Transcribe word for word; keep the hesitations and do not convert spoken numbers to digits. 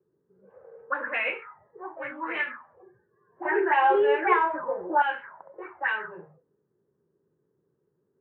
Okay. When we have ten thousand plus six thousand.